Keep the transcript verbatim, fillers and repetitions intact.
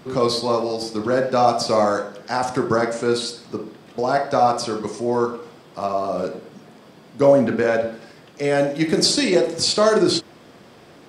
Coast levels. The red dots are after breakfast. The black dots are before uh, going to bed. And you can see at the start of this